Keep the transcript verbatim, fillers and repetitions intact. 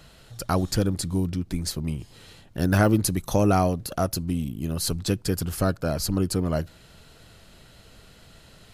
I would tell them to go do things for me. And having to be called out, I had to be, you know, subjected to the fact that somebody told me, like,